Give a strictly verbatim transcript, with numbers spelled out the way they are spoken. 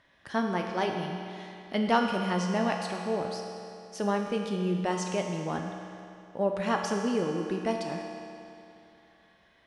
Come like lightning, and Duncan has no extra horse, so I'm thinking you'd best get me one, or perhaps a wheel would be better.